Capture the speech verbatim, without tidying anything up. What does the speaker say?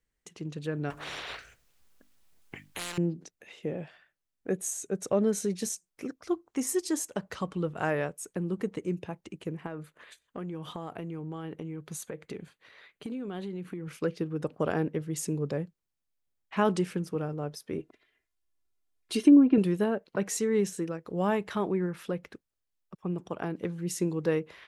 to intergender. And yeah, it's it's honestly just look look. This is just a couple of ayats, and look at the impact it can have on your heart and your mind and your perspective. Can you imagine if we reflected with the Quran every single day? How different would our lives be? Do you think we can do that? Like seriously, like why can't we reflect upon the Quran every single day